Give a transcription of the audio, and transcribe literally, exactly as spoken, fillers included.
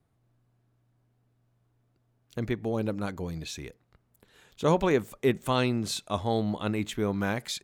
And people end up not going to see it. So hopefully it, it finds a home on H B O Max.